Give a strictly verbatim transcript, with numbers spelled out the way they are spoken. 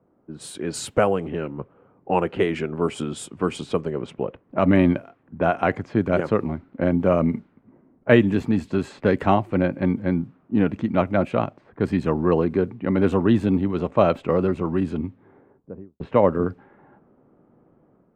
is is spelling him on occasion versus versus something of a split. I mean, that I could see that yeah. certainly, and um, Aiden just needs to stay confident and and you know to keep knocking down shots because he's a really good. I mean, there's a reason he was a five star. There's a reason that he was a starter.